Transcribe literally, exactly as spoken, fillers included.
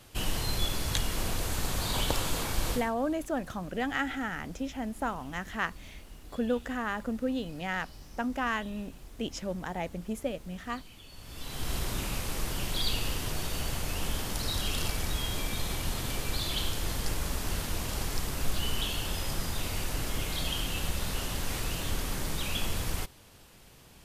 แล้วในส่วนของเรื่องอาหารที่ชั้นสองอะค่ะคุณลูกค้าคุณผู้หญิงเนี่ยต้องการติชมอะไรเป็นพิเศษไหมคะ